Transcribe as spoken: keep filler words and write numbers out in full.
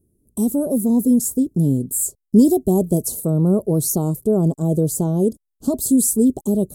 Ever-evolving sleep needs. Need a bed that's firmer or softer on either side? Helps you sleep at a